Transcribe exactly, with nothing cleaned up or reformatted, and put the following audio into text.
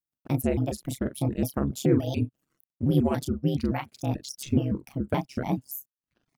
and saying this prescription is from Chewy, we want to redirect it to Covetrus,